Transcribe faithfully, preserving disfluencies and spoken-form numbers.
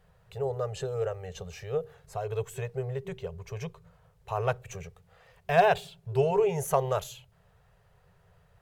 Yine ondan bir şey öğrenmeye çalışıyor. Saygıda kusur etme millet diyor ki ya bu çocuk parlak bir çocuk. Eğer doğru insanlar